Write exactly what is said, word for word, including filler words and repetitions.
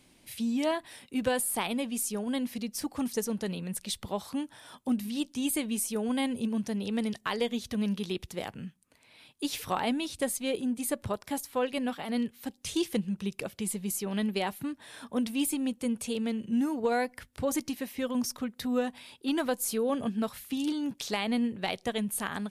vier über seine Visionen für die Zukunft des Unternehmens gesprochen und wie diese Visionen im Unternehmen in alle Richtungen gelebt werden. Ich freue mich, dass wir in dieser Podcast-Folge noch einen vertiefenden Blick auf diese Visionen werfen und wie sie mit den Themen New Work, positive Führungskultur, Innovation und noch vielen kleinen weiteren Zahnrädern